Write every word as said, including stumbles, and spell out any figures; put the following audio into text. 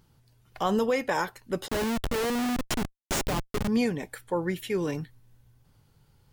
On the way back, the plane came to a stop in Munich for refuelling.